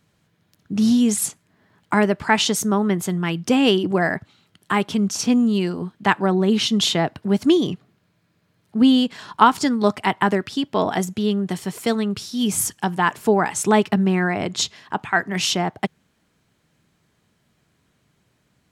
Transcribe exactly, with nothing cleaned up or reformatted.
These are the precious moments in my day where I continue that relationship with me. We often look at other people as being the fulfilling piece of that for us, like a marriage, a partnership, a